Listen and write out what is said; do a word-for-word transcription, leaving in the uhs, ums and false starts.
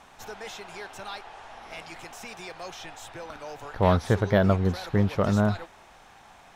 The mission here tonight, and you can see the emotion spilling over. Come on, see if I get another good screenshot in there.